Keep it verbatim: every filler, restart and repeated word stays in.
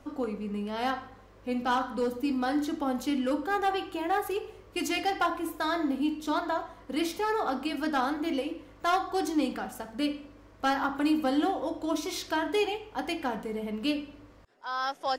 कोई भी नहीं आया। हिंद पाक दोस्ती मंच पहुंचे लोगों का भी कहना सी कि जेकर पाकिस्तान नहीं चाहता रिश्तिਆਂ ਨੂੰ ਅੱਗੇ ਵਧਾਉਣ ਦੇ ਲਈ ਤਾਂ ਉਹ ਕੁਝ ਨਹੀਂ ਕਰ ਸਕਦੇ, ਪਰ अपनी ਵੱਲੋਂ ਉਹ कोशिश करते रहे ਅਤੇ करते रहणगे।